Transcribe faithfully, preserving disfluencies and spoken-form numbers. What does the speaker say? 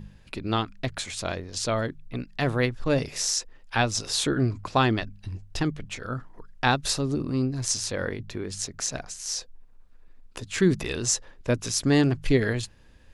You could not exercise art in every place, as a certain climate and temperature were absolutely necessary to its success. The truth is that this man appears